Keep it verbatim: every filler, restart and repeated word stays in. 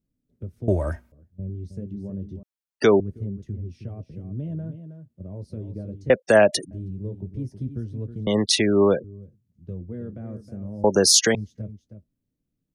before, and you said you wanted to go with him to his shop in Mana, but also you got a tip that the local peacekeepers looking into the whereabouts and all this strange stuff.